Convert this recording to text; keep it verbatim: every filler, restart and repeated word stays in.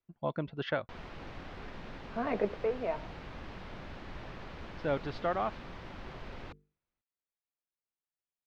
welcome to the show. Hi, good to be here. So to start off,